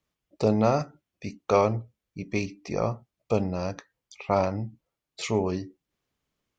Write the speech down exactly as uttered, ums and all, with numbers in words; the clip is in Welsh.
Dyna, ddigon, i beidio, bynnag, rhan, trwy.